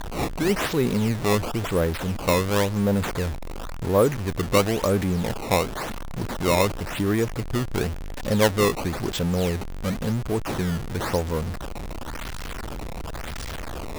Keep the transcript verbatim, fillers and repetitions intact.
Fiercely any voice was raised in favour of a minister, loaded with the double odium of hoax, which drives the fury of the people, and of virtues which annoyed and importuned the sovereign.